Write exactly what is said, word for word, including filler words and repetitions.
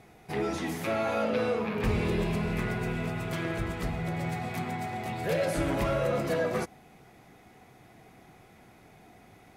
Would you follow me? There's a world that was